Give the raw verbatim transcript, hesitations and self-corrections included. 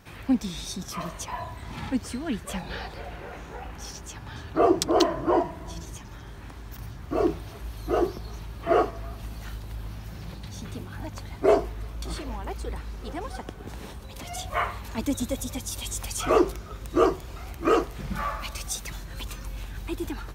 我的是就里讲，我就里讲嘛，就里讲嘛，就里讲嘛，是的嘛，来做啦，是嘛来做啦，一点冇啥，没得钱，没得钱，得钱，得钱，得钱，得钱，没得钱的嘛，没得，没得的嘛。